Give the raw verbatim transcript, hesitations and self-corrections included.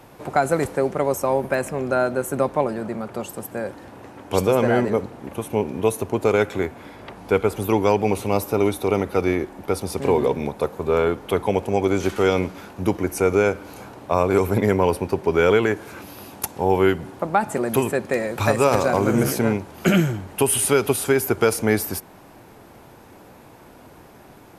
Pokazali ste upravo sa ovom pesmom da, da se dopalo ljudima to što ste, što pa da, ste radili. Mi, to smo dosta puta rekli. Te pesme s drugog albuma su nastajale u isto vreme kad i pesme sa prvog albuma, tako da je, to je komotno moglo da iđe kao jedan dupli ce de, ali ove, nije malo smo to podelili. Ove, pa bacile bi to, se te pa pesme. Pa da, ali mislim, to su sve, to su sve iste pesme, isti